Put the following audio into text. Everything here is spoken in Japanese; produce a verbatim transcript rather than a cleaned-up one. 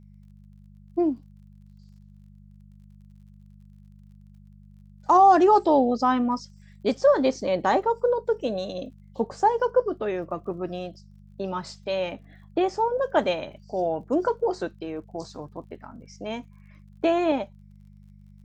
うん。ああ、ありがとうございます。実はですね、大学の時に国際学部という学部にいまして、で、その中でこう文化コースっていうコースを取ってたんですね。で、